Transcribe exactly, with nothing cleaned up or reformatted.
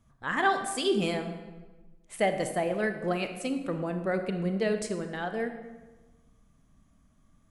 "I don't see him," said the sailor, glancing from one broken window to another.